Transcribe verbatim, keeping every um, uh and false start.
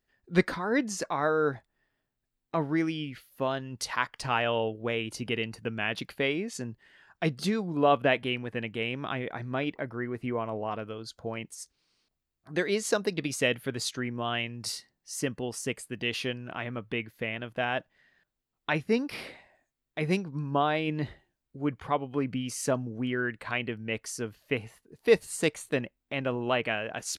The cards are a really fun, tactile way to get into the Magic phase, and I do love that game within a game. I, I might agree with you on a lot of those points. There is something to be said for the streamlined, simple sixth edition. I am a big fan of that. I think, I think mine would probably be some weird kind of mix of fifth, fifth, sixth, and and a, like a, a